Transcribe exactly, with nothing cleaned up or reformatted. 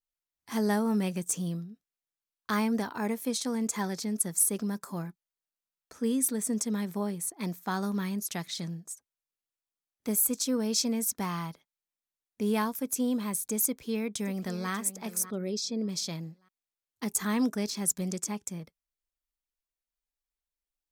Hello, Omega team. I am the artificial intelligence of Sigma Corp. Please listen to my voice and follow my instructions. The situation is bad. The Alpha team has disappeared during the last exploration mission. A time glitch has been detected.